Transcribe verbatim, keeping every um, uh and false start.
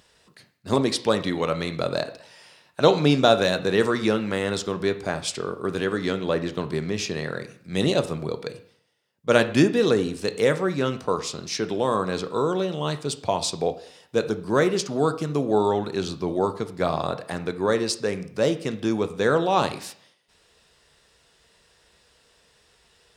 Now, let me explain to you what I mean by that. I don't mean by that that every young man is going to be a pastor or that every young lady is going to be a missionary. Many of them will be. But I do believe that every young person should learn as early in life as possible that the greatest work in the world is the work of God, and the greatest thing they can do with their life